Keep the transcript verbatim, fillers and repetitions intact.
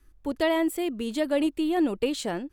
पुतळ्यांचे बीजगणितीय नोटेशन